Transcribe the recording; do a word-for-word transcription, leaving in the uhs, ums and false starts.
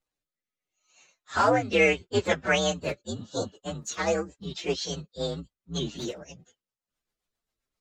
Hollander is a brand of infant and child nutrition in New Zealand.